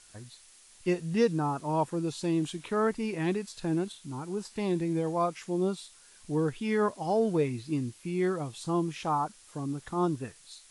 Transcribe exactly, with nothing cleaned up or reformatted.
It did not offer the same security, and its tenants, notwithstanding their watchfulness, were here always in fear of some shot from the convicts.